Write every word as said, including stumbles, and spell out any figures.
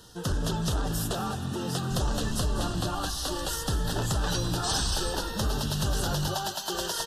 Try to stop this, fight until I'm nauseous, cause I will not quit, because I want this.